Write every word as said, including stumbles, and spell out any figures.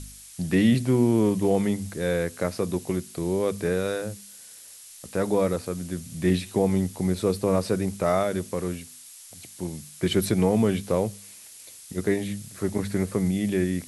Desde o do homem é, caçador-coletor até, até agora, sabe? De- desde que o homem começou a se tornar sedentário, parou de, tipo, deixou de ser nômade e tal. E o que a gente foi construindo família e